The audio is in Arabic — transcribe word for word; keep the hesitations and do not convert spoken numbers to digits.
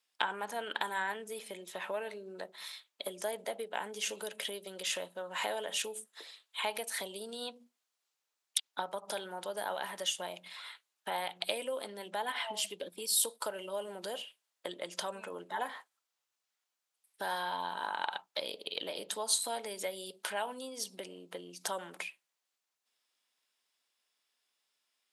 عامةً أنا عندي في ال في حوار ال الdiet ده بيبقى عندي sugar craving شوية، فباحاول أشوف حاجة تخلّيني أبطّل الموضوع ده أو أهدى شوية. فقالوا إن البلح مش بيبقى فيه السُكّر اللي هو المُضِر، ال التمر والبلح. ف آآ لقيت وصفة لزي brownies بال بالتمر.